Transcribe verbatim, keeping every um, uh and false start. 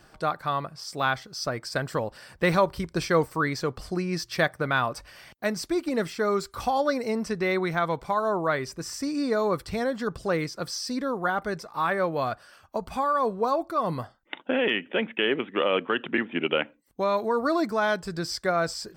dot com slash psych central. They help keep the show free, so please check them out. And speaking of shows, calling in today, we have Opara Rice, the C E O of Tanager Place of Cedar Rapids, Iowa. Opara, welcome. Hey, thanks, Gabe. It's uh, great to be with you today. Well, we're really glad to discuss